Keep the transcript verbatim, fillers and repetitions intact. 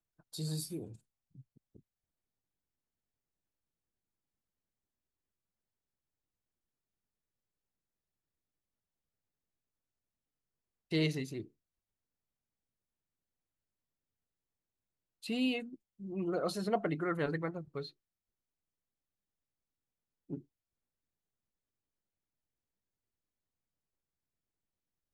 Sí, sí, sí. Sí, sí, sí. Sí, mm, o sea, es una película al final de cuentas, pues.